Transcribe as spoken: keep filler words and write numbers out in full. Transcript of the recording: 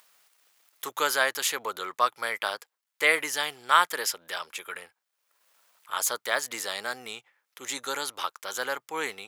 तुका जाय तशे बदलपाक मेळटात ते डिझायन नात रे सध्या आमचेकडेन. आसा त्याच डिझायनांनी तुजी गरज भागता जाल्यार पळय न्ही.